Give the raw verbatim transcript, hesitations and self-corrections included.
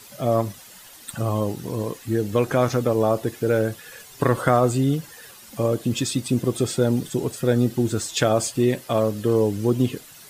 a je velká řada látek, které prochází tím čistícím procesem, jsou odstraněny pouze z části a do vodních